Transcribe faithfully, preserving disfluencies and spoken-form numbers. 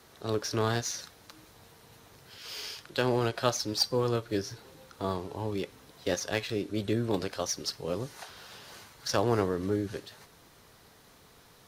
That looks nice. Don't want a custom spoiler because, um, oh yeah, yes, actually we do want a custom spoiler, so I want to remove it.